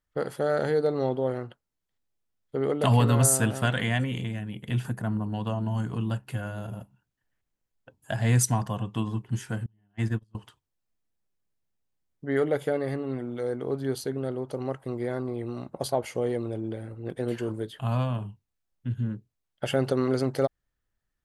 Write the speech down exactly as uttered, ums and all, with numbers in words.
ف- فهي ده الموضوع يعني. فبيقول لك هو ده بس الفرق؟ هنا. يعني يعني ايه الفكرة من الموضوع ان هو يقول لك آه، هيسمع ترددات؟ مش فاهم يعني عايز ايه بالظبط. بيقول لك يعني هنا ان ال- الاوديو سيجنال ووتر ماركينج يعني اصعب شويه من ال من الايمج والفيديو، اه. مهم. عشان انت لازم تلعب